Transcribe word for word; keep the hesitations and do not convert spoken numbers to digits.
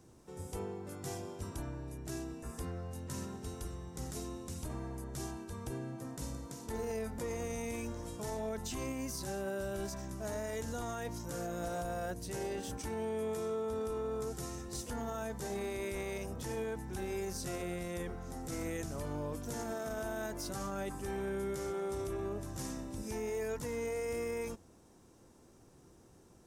Living for Jesus, a life that is true, striving to please Him in all that I do, yielding